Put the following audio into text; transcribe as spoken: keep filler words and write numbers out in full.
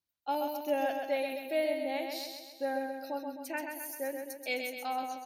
After they finish, the contestant is asked